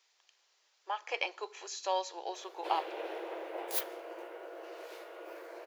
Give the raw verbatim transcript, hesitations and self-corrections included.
market and cooked food stalls will also go up